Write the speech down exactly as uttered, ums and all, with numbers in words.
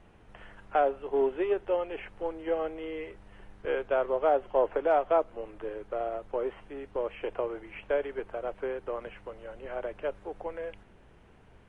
از حوزه دانش بنیانی در واقع از قافله عقب مونده و بایستی با شتاب بیشتری به طرف دانش بنیانی حرکت بکنه.